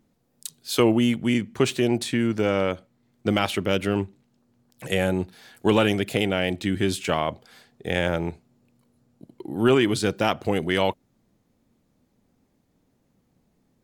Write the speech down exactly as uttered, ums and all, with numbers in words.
so we we pushed into the the master bedroom, and we're letting the canine do his job. And really, it was at that point we all